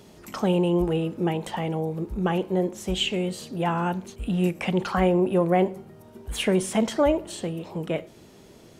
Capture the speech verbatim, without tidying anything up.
Cleaning, we maintain all the maintenance issues, yards. You can claim your rent through Centrelink, so you can get